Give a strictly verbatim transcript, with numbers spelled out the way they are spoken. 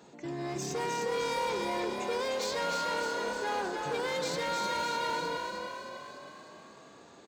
阁下月亮天上，老天上。